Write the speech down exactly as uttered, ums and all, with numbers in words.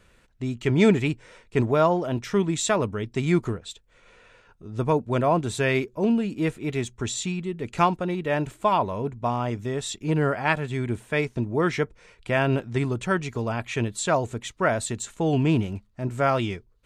The community can well and truly celebrate the Eucharist. The Pope went on to say, only if it is preceded, accompanied, and followed by this inner attitude of faith and worship can the liturgical action itself express its full meaning and value.